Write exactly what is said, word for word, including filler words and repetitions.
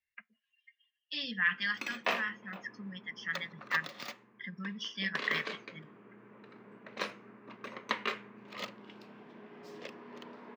Eifa adeiladodd Plas Nant Clwyd yn Llanellidan, rhyw ddwy filltir o'r dref Rhuthun.